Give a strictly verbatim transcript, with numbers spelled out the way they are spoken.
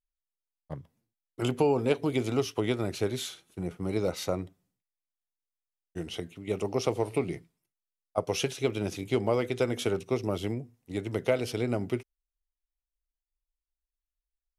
Πάμε. Λοιπόν, έχουμε και δηλώσεις που γίνεται να ξέρεις στην εφημερίδα Sun για τον Κώστα Φορτούνη. Αποσύρθηκε από την εθνική ομάδα και ήταν εξαιρετικός μαζί μου, γιατί με κάλεσε, λέει, να μου πει